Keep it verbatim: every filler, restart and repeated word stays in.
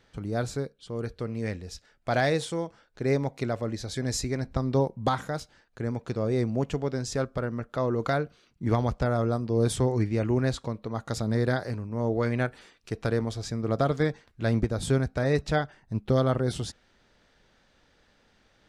consolidarse sobre estos niveles. Para eso creemos que las valorizaciones siguen estando bajas, creemos que todavía hay mucho potencial para el mercado local y vamos a estar hablando de eso hoy día lunes con Tomás Casanegra en un nuevo webinar que estaremos haciendo la tarde. La invitación está hecha en todas las redes sociales.